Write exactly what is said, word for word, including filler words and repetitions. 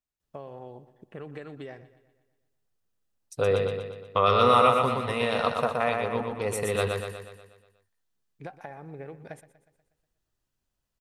اه، في الجنوب جنوب يعني. طيب هو اللي أنا أعرفه إن هي أكتر حاجة جنوب هي سريلانكا. لا يا عم، جنوب اسيا.